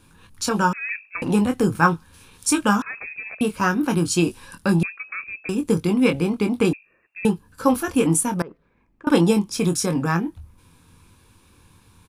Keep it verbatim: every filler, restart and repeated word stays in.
Trong đó, bệnh nhân đã tử vong. Trước đó, đi khám và điều trị ở nhiều từ tuyến huyện đến tuyến tỉnh, nhưng không phát hiện ra bệnh. Các bệnh nhân chỉ được chẩn đoán